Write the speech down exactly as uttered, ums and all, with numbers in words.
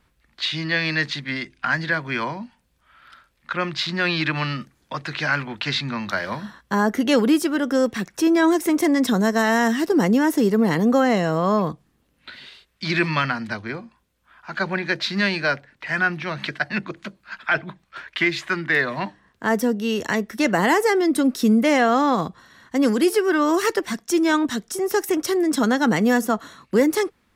진영이네 집이 아니라고요? 그럼 진영이 이름은 어떻게 알고 계신 건가요? 아, 그게 우리 집으로 그 박진영 학생 찾는 전화가 하도 많이 와서 이름을 아는 거예요. 이름만 안다고요? 아까 보니까 진영이가 대남중학교 다니는 것도 알고 계시던데요. 아, 저기, 아, 그게 말하자면 좀 긴데요. 아니, 우리 집으로 하도 박진영, 박진수 학생 찾는 전화가 많이 와서 우연찮게